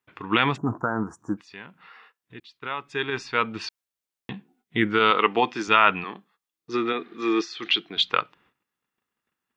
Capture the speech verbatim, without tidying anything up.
Проблема с тази инвестиция е, че трябва целият свят да се и да работи заедно, за да, за да се случат нещата.